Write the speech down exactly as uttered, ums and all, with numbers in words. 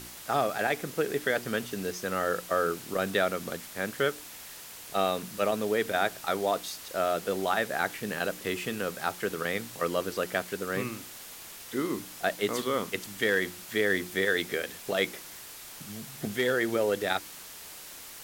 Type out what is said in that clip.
Oh, and I completely forgot to mention this in our, our rundown of my Japan trip. Um, but on the way back, I watched uh, the live action adaptation of After the Rain, or Love is Like After the Rain. Mm. Ooh, uh, it's how's that? It's very, very, very good. Like, very well adapted.